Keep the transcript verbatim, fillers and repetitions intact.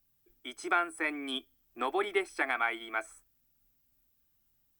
いちばん線に上り列車が参ります。